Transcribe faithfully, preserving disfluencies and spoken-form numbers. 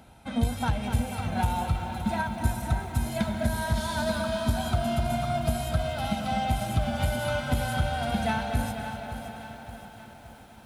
ไปทุกคราวจากครั้งเดียวดายจาก